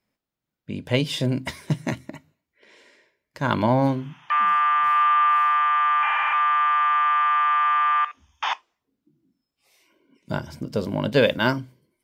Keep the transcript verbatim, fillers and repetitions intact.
Be patient. Come on. That doesn't want to do it now.